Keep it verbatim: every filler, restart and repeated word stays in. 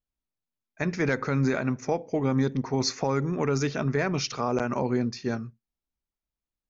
Entweder können Sie einem vorprogrammierten Kurs folgen oder sich an Wärmestrahlern orientieren.